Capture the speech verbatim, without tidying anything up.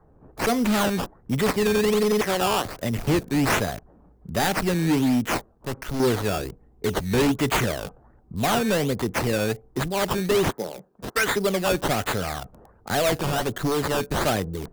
Sometimes you just need to turn off and hit reset. That's when you reach the cool zone. It's very to chill. My moment to chill is watching baseball, especially when the White Sox are on. I like to have a cool zone beside me.